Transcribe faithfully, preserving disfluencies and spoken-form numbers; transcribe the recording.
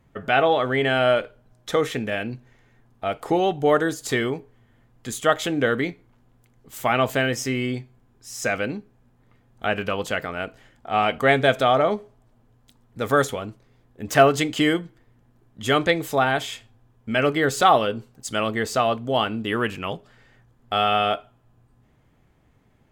Battle Arena Toshinden, uh, Cool Borders two, Destruction Derby, Final Fantasy seven. I had to double check on that. Uh, Grand Theft Auto, the first one, Intelligent Cube, Jumping Flash, Metal Gear Solid. It's Metal Gear Solid one, the original. Uh,